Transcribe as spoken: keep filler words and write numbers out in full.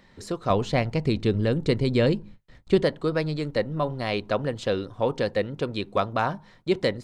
xuất khẩu sang các thị trường lớn trên thế giới. Chủ tịch Ủy ban Nhân dân tỉnh mong ngài Tổng lãnh sự hỗ trợ tỉnh trong việc quảng bá, giúp tỉnh